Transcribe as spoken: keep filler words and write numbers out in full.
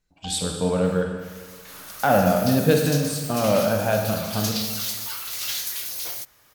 just circle, whatever. I don't know. I mean, the Pistons uh, have had tons, tons of